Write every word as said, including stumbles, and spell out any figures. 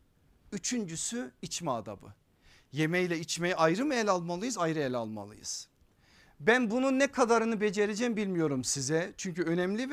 Üçüncüsü içme adabı. Yemeğiyle içmeyi ayrı mı ele almalıyız? Ayrı ele almalıyız. Ben bunun ne kadarını becereceğim bilmiyorum size. Çünkü önemli ve